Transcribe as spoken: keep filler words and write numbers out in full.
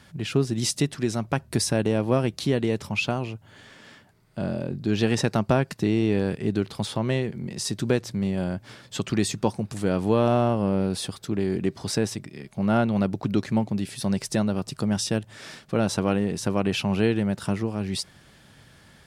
les choses, lister tous les impacts que ça allait avoir et qui allait être en charge euh, de gérer cet impact et, euh, et de le transformer. Mais c'est tout bête, mais euh, sur tous les supports qu'on pouvait avoir, euh, sur tous les, les process qu'on a. Nous, on a beaucoup de documents qu'on diffuse en externe, la partie commerciale. Voilà, savoir les, savoir les changer, les mettre à jour, ajuster.